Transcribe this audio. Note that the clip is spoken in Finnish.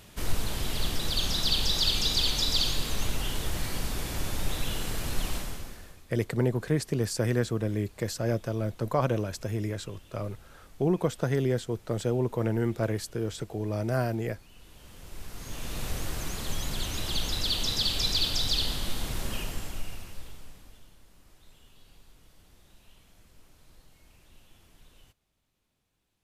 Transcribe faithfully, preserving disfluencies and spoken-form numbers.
Eli me niin kuin kristillisessä hiljaisuuden liikkeessä ajatellaan, että on kahdenlaista hiljaisuutta. On ulkoista hiljaisuutta, on se ulkoinen ympäristö, jossa kuullaan ääniä.